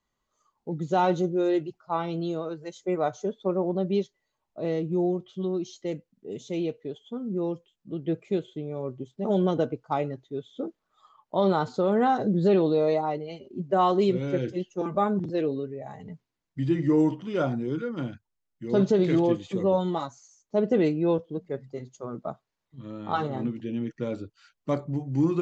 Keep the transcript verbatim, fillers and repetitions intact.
O güzelce böyle bir kaynıyor, özleşmeye başlıyor. Sonra ona bir e, yoğurtlu işte e, şey yapıyorsun. Yoğurtlu döküyorsun yoğurdu üstüne. Onunla da bir kaynatıyorsun. Ondan sonra güzel oluyor yani. İddialıyım, Evet. köfteli çorbam güzel olur yani. Bir de yoğurtlu yani öyle mi? Tabii Yoğurtlu tabii köfteli yoğurtsuz çorba. olmaz. Tabii tabii yoğurtlu köfteli çorba. Ha, Aynen. onu bir denemek lazım. Bak bu, bunu da